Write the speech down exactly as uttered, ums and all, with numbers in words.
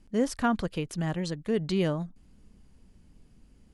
This complicates matters a good deal.